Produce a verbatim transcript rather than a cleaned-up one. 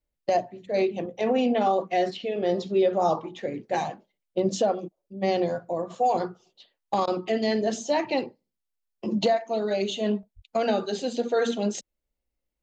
that betrayed him. And we know as humans, we have all betrayed God in some manner or form. Um, and then the second declaration, oh no, this is the first one.